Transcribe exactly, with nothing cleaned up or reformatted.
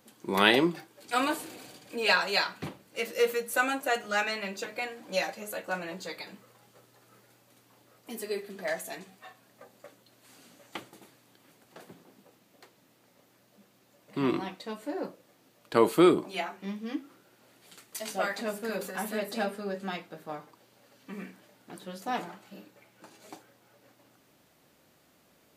Lime? Almost, yeah, yeah. If if it's someone said lemon and chicken, yeah, it tastes like lemon and chicken. It's a good comparison. Hmm. Like tofu. Tofu? Yeah. Mm-hmm. It's like tofu. I've had tofu with Mike before. Mm-hmm. That's what it's like.